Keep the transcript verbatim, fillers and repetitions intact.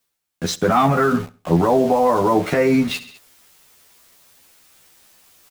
a speedometer, a roll bar, a roll cage.